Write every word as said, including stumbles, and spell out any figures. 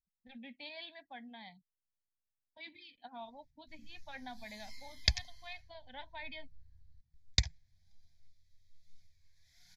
जो डिटेल में पढ़ना है कोई भी, हाँ वो खुद ही पढ़ना पड़ेगा। कोचिंग में तुमको एक रफ आइडिया,